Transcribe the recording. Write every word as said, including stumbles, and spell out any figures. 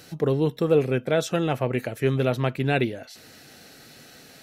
producto del retraso en la fabricación de las maquinarias.